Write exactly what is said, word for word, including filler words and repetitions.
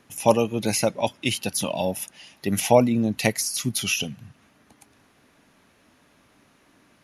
Ich fordere deshalb auch ich dazu auf, dem vorliegenden Text zuzustimmen.